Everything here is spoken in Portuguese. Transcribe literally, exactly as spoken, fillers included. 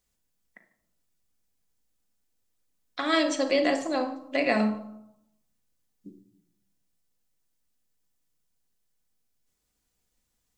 Ah, eu não sabia dessa não. Legal.